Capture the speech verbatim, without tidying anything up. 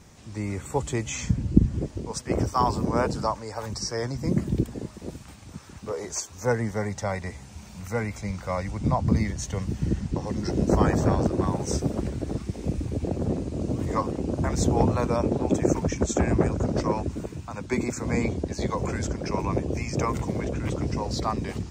The footage will speak a thousand words without me having to say anything, but it's very, very tidy, very clean car. You would not believe it's done one hundred and five thousand miles. You've got M Sport leather, multi-function steering wheel control, and a biggie for me is you've got cruise control on it. These don't come with cruise control standard.